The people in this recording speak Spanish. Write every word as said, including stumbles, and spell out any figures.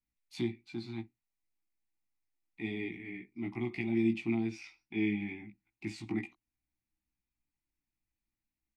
Sí, sí, sí, sí. Eh, me acuerdo que él había dicho una vez eh, que se supone que